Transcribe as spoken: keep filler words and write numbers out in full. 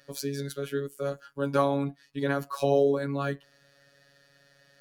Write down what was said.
season, especially with uh, Rendon. You can have Cole and like